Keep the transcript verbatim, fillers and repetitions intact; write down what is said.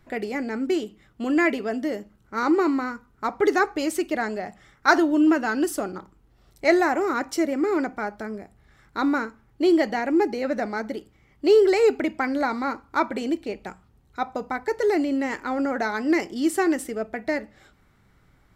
கடியா நம்பி முன்னாடி வந்து ஆமாம்மா அப்படி தான் பேசிக்கிறாங்க, அது உண்மைதான்னு சொன்னான். எல்லாரும் ஆச்சரியமாக அவனை பார்த்தாங்க. அம்மா நீங்கள் தர்ம தேவதை மாதிரி, நீங்களே இப்படி பண்ணலாமா அப்படின்னு கேட்டான். அப்போ பக்கத்தில் நின்ன அவனோட அண்ணன் ஈசான சிவப்பட்டர்,